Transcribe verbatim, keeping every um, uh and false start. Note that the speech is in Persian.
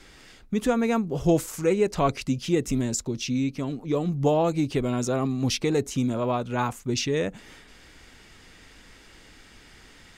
میتونم بگم حفره تاکتیکی تیم اسکوچی که اون یا اون باگی که به نظرم مشکل تیمه و باید رفع بشه،